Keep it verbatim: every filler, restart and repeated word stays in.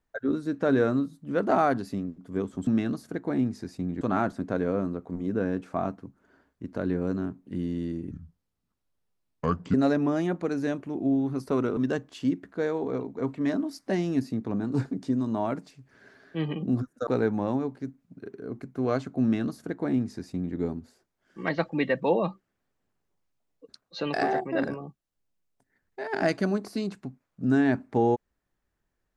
Vários italianos de verdade, assim, tu vê, são menos frequência, assim, de funcionários são italianos, a comida é de fato italiana. E, Aqui, e na Alemanha, por exemplo, o restaurante, a comida típica é o, é o, é o que menos tem, assim, pelo menos aqui no norte, Uhum. um restaurante alemão é o que, é o que tu acha com menos frequência, assim, digamos. Mas a comida é boa? Você não curte a comida É, alemã? é, é que é muito assim, tipo, né,